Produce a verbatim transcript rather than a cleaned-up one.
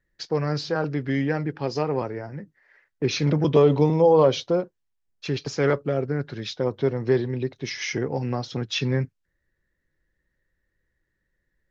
eksponansiyel bir büyüyen bir pazar var yani. E şimdi bu doygunluğa ulaştı. Çeşitli sebeplerden ötürü işte atıyorum verimlilik düşüşü, ondan sonra Çin'in